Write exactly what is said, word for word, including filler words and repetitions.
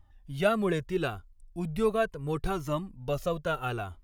यामुळे तिला उद्योगात मोठा जम बसवता आला.